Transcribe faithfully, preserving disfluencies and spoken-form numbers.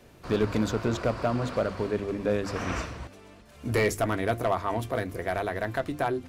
de lo que nosotros captamos para poder brindar el servicio. De esta manera trabajamos para entregar a la Gran Capital